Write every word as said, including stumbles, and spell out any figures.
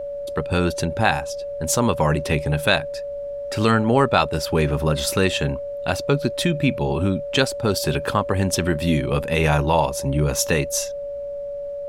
proposed and passed, and some have already taken effect. To learn more about this wave of legislation, I spoke to two people who just posted a comprehensive review of A I laws in U S states.